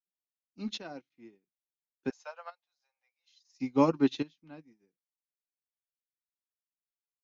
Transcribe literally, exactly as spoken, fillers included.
این چه حرفیه؟ پسر من تو زندگیش سیگار به چشم ندیده.